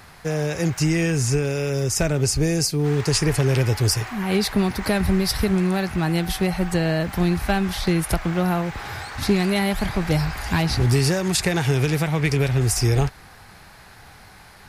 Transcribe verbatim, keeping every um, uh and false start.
امتياز سارة بسباس وتشريفها للرياضة التونسية. عايشكم انتو كان فماش خير من ورد معناها باش واحد بوين فام باش يستقبلوها وباش يعني يفرحوا بها. عايشة وديجا مش كان احنا اللي فرحوا بيك البارح المستير.